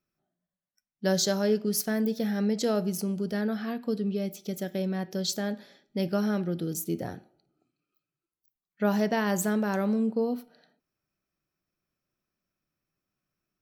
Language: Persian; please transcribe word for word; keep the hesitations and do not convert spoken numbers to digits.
لاشه های گوسفندی که همه جا آویزون بودن و هر کدوم یه اتیکت قیمت داشتن نگاه هم رو دزدیدن. راهب اعظم برامون گفت